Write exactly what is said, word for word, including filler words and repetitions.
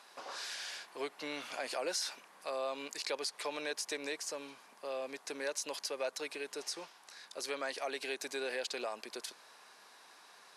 Rücken, eigentlich alles. Ähm, ich glaube, es kommen jetzt demnächst am äh, Mitte März noch zwei weitere Geräte dazu. Also wir haben eigentlich alle Geräte, die der Hersteller anbietet.